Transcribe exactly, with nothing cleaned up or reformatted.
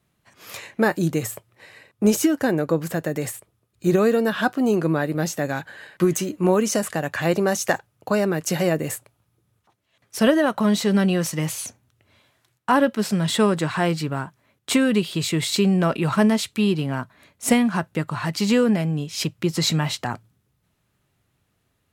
まあいいです。にしゅうかんのご無沙汰です。いろいろなハプニングもありましたが、無事モーリシャスから帰りました。小山千早です。それでは今週のニュースです。アルプスの少女ハイジは、チューリッヒ出身のヨハナ・シュピーリがせんはっぴゃくはちじゅうねんに執筆しました。